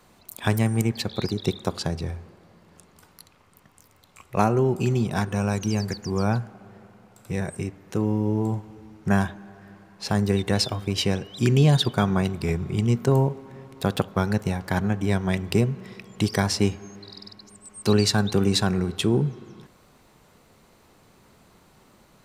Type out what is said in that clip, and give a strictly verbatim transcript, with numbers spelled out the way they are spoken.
Hanya mirip seperti TikTok saja. Lalu ini ada lagi yang kedua, yaitu nah Sanjay Das Official. Ini yang suka main game, ini tuh cocok banget ya, karena dia main game dikasih tulisan-tulisan lucu,